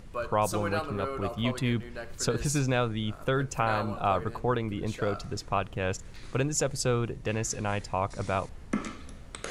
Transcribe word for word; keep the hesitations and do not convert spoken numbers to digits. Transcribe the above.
problem waking up with YouTube. So this is now the third time uh, recording the intro to this podcast. But in this episode, Dennis and I talk about